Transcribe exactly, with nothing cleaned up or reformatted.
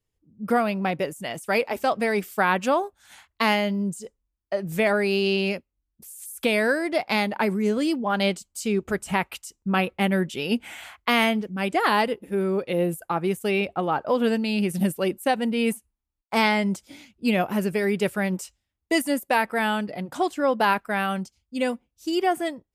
growing my business, right? I felt very fragile and very scared, and I really wanted to protect my energy. And my dad, who is obviously a lot older than me, he's in his late seventies and, you know, has a very different business background and cultural background. You know, he doesn't